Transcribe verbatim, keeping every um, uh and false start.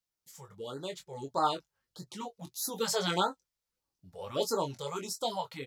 Football match पळोवपाक कितलो उत्सूक आसां जाणा? बरोच रंगतलो दिसता हो खेळ.